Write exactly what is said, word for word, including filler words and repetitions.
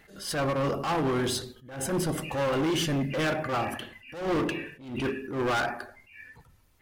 several hours, dozens of coalition aircraft poured into Iraq.